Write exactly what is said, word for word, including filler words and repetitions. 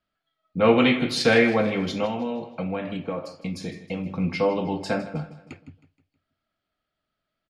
Nobody could say when he was normal and when he got into uncontrollable temper.